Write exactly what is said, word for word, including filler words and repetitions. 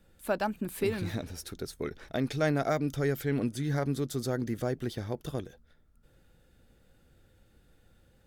verdammten Film. Ja, das tut es wohl. Ein kleiner Abenteuerfilm und Sie haben sozusagen die weibliche Hauptrolle.